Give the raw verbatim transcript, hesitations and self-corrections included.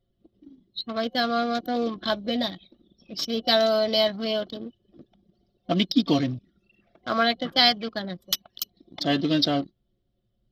সবাই তো আমার মতো ভাববে না, সেই কারণে আর হয়ে ওঠেনি। আপনি কি করেন? আমার একটা চায়ের দোকান আছে। চায়ের দোকানে চা